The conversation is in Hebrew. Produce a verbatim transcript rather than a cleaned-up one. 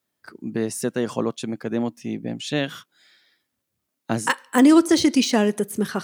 בסט היכולות שמקדם אותי בהמשך. אז... אני רוצה שתשאל את עצמך